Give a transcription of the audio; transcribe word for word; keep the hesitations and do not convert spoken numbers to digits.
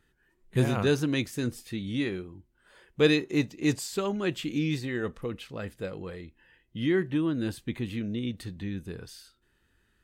because yeah. it doesn't make sense to you. But it, it it's so much easier to approach life that way. You're doing this because you need to do this.